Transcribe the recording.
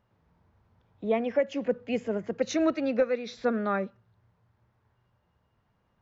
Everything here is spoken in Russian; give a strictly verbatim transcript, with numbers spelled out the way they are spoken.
Я не хочу подписываться. Почему ты не говоришь со мной?